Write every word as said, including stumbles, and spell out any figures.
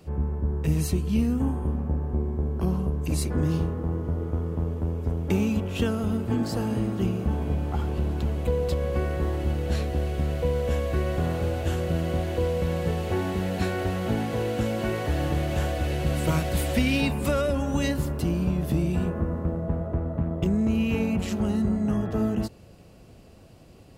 Is it you or is it me? Age of anxiety. Fight the fever with T V in the age when nobody's